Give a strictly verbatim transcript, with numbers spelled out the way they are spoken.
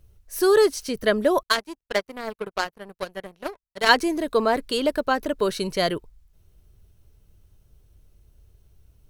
సూరజ్ చిత్రంలో అజిత్ ప్రతినాయకుడు పాత్రను పొందడంలో రాజేంద్ర కుమార్ కీలక పాత్ర పోషించారు.